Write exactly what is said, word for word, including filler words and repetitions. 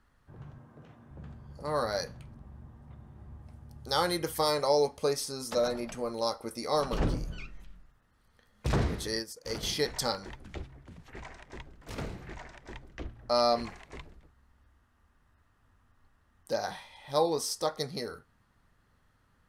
Alright. Now I need to find all the places that I need to unlock with the armor key. Which is a shit ton. Um... The hell is stuck in here?